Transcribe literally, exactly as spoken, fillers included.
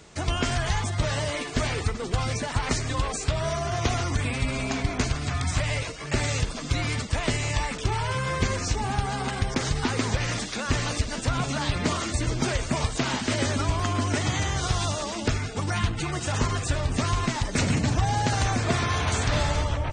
Come on, let's break, break from the ones that hide your story. Take aim, lead the pain, I got you. Are you ready to climb up to the top like one, two, three, four, five, and on and on? We're rocking with the hearts on fire.